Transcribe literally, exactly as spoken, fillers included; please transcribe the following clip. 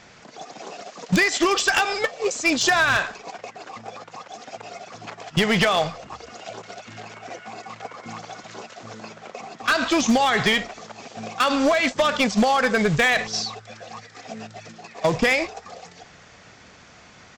This looks amazing, chat! Here we go. I'm too smart, dude. I'm way fucking smarter than the devs. Okay?